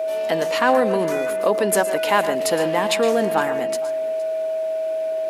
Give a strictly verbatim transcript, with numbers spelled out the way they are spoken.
and the power moonroof opens up the cabin to the natural environment.